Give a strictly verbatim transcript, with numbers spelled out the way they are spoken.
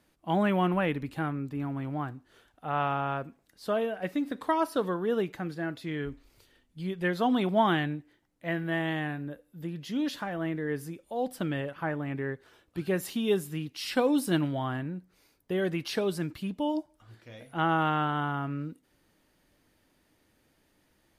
only one way to become the only one. Uh, so I, I think the crossover really comes down to you. There's only one, and then the Jewish Highlander is the ultimate Highlander because he is the chosen one. They are the chosen people. Okay. Um.